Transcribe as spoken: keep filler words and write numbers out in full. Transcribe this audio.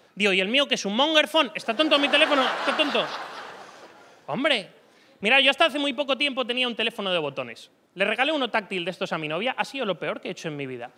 Digo, ¿y el mío que es un Mongerphone? ¿Está tonto mi teléfono? ¿Está tonto? Hombre, mira, yo hasta hace muy poco tiempo tenía un teléfono de botones. Le regalé uno táctil de estos a mi novia, ha sido lo peor que he hecho en mi vida.